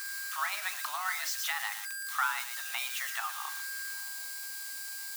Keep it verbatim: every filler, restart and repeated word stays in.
Brave and glorious Jeddak, cried the major domo.